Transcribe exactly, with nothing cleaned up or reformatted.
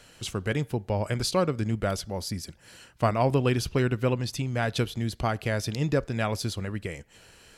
for betting football and the start of the new basketball season. Find all the latest player developments, team matchups, news, podcasts, and in-depth analysis on every game.